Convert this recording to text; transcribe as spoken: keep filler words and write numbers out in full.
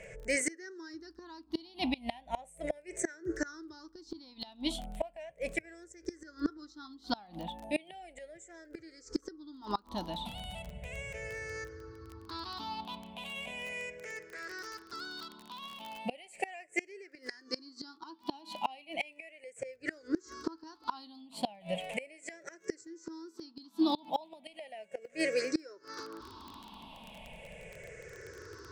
Dizide Mayda karakteriyle bilinen Aslı Mavitan, Kaan Balkaç ile evlenmiş fakat iki bin on sekiz yılında boşanmışlardır. Ünlü oyuncunun şu an bir ilişkisi bulunmamaktadır. Barış karakteriyle bilinen Denizcan Aktaş, Aylin Engör ile sevgili olmuş fakat ayrılmışlardır. Denizcan Aktaş'ın şu an sevgilisinin olup olmadığı ile alakalı bir bilgi yok.